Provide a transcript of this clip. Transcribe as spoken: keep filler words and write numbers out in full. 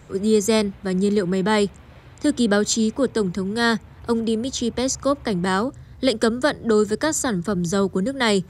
diesel và nhiên liệu máy bay. Thư ký báo chí của Tổng thống Nga, ông Dmitry Peskov cảnh báo lệnh cấm vận đối với các sản phẩm dầu của nước này